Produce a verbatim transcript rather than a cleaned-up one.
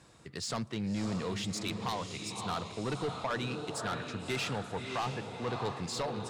is something new in ocean state politics. It's not a political party. It's not a traditional for-profit political consultant.